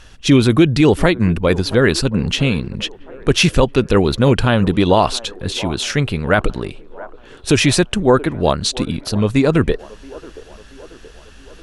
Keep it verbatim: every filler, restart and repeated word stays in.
She was a good deal frightened by this very sudden change, but she felt that there was no time to be lost, as she was shrinking rapidly. So she set to work at once to eat some of the other bit.